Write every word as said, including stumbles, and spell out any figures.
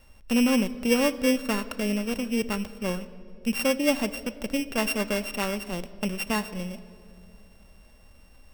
In a moment the old blue frock lay in a little heap on the floor, and Sylvia had slipped the pink dress over Estralla's head and was fastening it.